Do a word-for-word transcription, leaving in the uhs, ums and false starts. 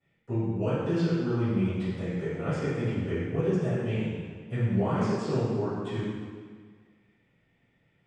But what does it really mean to think big? When I say thinking big, what does that mean? And why is it so important to